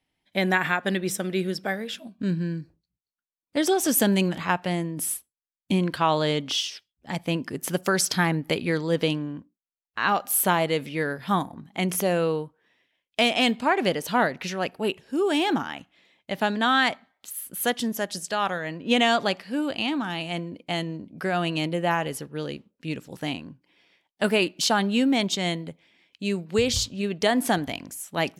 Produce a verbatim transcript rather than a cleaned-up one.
And that happened to be somebody who's biracial. Mm-hmm. There's also something that happens in college. I think it's the first time that you're living outside of your home. And so, and, and part of it is hard because you're like, wait, who am I? If I'm not such and such's daughter, and you know, like, who am I? And, and growing into that is a really beautiful thing. Okay, Sean, you mentioned you wish you had done some things, like